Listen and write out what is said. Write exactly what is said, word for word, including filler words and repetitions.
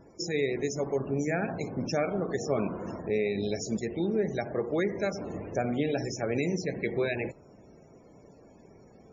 de esa oportunidad, escuchar lo que son eh, las inquietudes, las propuestas, también las desavenencias que puedan existir.